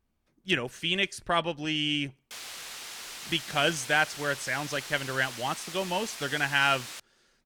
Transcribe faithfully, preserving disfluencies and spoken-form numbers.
you know, Phoenix probably, because that's where it sounds like Kevin Durant wants to go most, they're going to have